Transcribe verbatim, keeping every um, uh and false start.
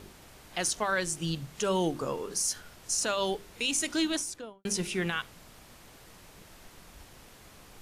as far as the dough goes. So basically with scones, if you're not